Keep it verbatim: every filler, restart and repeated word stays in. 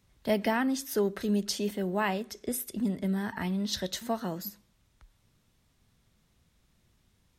Der gar nicht so primitive White ist ihnen immer einen Schritt voraus.